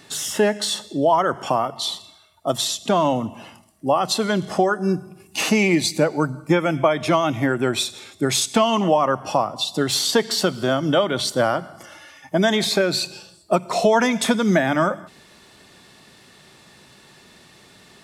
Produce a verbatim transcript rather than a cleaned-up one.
six water pots of stone. Lots of important keys that were given by John here. There's, there's stone water pots. There's six of them. Notice that. And then he says, according to the manner